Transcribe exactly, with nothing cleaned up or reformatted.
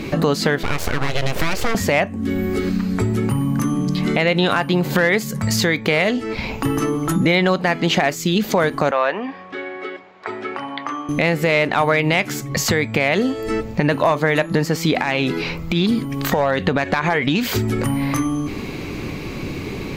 to serve as our universal set. And then yung ating first circle, dinote natin siya as C for coron. And then our next circle na nag-overlap dun sa C ay T for Tumataha Reef.